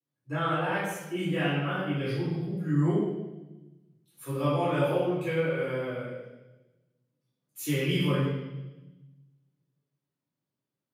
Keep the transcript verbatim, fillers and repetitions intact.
dans l'axe également et de jouer beaucoup plus haut. Il faudra voir le rôle que euh, Thierry va lui